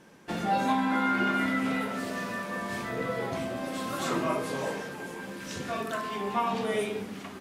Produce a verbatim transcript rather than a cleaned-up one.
Proszę bardzo. Szukam takiej małej